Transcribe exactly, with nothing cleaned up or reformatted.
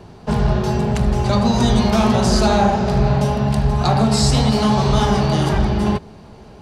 Couple women by my side, I got sinning on my mind now.